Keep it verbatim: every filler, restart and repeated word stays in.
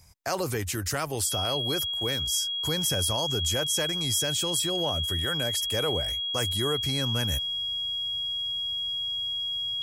Elevate your travel style with Quince. Quince has all the jet-setting essentials you'll want for your next getaway, like European linen,